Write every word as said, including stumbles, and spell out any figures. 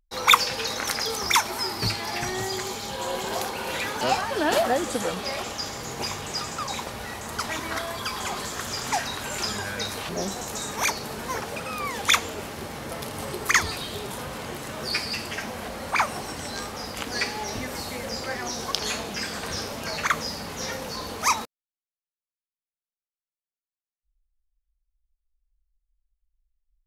No, loads of them.